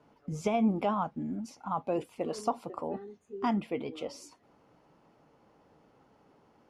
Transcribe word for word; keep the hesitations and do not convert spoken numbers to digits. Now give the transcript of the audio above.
Zen gardens are both philosophical and religious.